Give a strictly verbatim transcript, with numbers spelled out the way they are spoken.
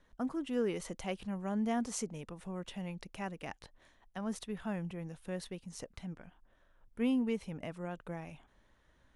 Uncle Julius had taken a run down to Sydney before returning to Kattegat, and was to be home during the first week in September, bringing with him Everard Grey.